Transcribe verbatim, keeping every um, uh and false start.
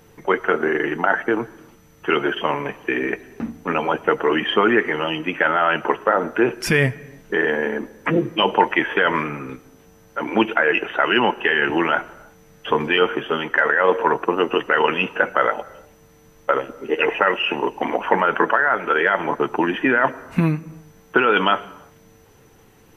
encuestas de imagen, creo que son este, una muestra provisoria que no indica nada importante. Sí. Eh, no porque sean... Muy, hay, sabemos que hay algunos sondeos que son encargados por los propios protagonistas para, para usar su, como forma de propaganda, digamos, de publicidad. Mm. Pero además